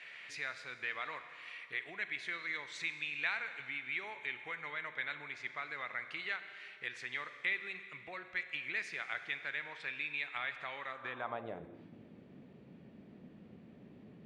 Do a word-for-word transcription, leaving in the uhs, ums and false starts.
de valor. Eh, un episodio similar vivió el juez noveno penal municipal de Barranquilla, el señor Edwin Volpe Iglesia, a quien tenemos en línea a esta hora de la mañana.